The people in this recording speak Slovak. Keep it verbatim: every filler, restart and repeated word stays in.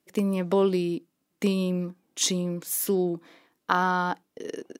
neboli tým, čím sú. A